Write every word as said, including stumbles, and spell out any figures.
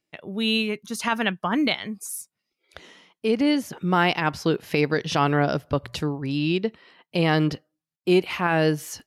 we just have an abundance. It is my absolute favorite genre of book to read. And it has